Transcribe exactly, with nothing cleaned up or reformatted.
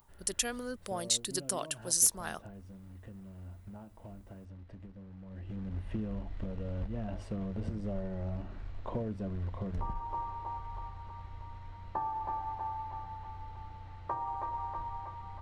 But the terminal point so, to the thought was a smile. Them. You can uh, not quantize them to give them a more human feel. But uh, yeah, so this is our uh, chords that we recorded.